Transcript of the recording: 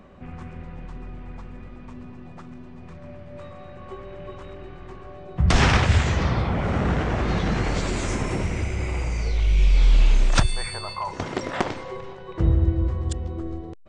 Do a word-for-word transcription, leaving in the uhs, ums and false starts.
Mission accomplished.